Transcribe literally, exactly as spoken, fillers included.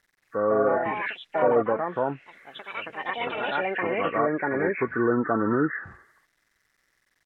Bow dot com. Put the link on the news.